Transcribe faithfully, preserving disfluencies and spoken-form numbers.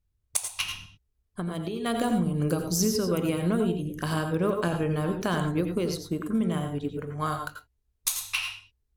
Amadiini agamwe nigakuza izooba rya Nohiri aha biro abiri na bitaano by'okwezi kwa ikumi n'abiri buri mwaka.